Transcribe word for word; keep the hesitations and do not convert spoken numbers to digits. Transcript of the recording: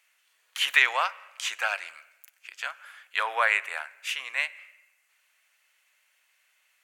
기대와 기다림, 그죠? 여호와에 대한 시인의